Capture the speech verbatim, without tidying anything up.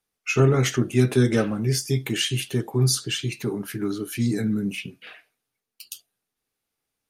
Schöller studierte Germanistik, Geschichte, Kunstgeschichte und Philosophie in München.